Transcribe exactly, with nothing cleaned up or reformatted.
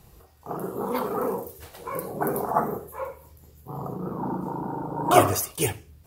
Get him, Dusty, get him.